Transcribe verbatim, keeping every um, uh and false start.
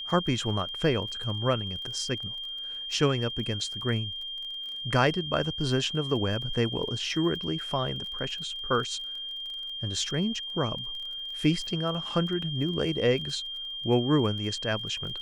Harpies will not fail to come running at this signal, showing up against the green. Guided by the position of the web, they will assuredly find the precious purse, and a strange grub, feasting on a hundred new-laid eggs, will ruin the establishment.